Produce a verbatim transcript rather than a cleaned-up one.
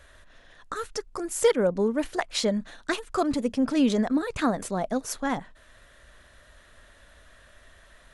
After considerable reflection, I have come to the conclusion that my talents lie elsewhere.